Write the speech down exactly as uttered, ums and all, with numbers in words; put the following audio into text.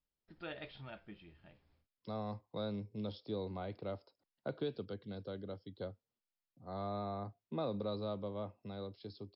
To je action er pé gé, hej. No, len na štýl Minecraft. Ako je to pekné, tá grafika. A má dobrá zábava, najlepšie sú